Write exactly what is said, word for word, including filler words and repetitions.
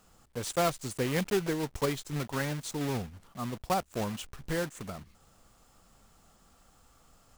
As fast as they entered, they were placed in the grand saloon, on the platforms prepared for them.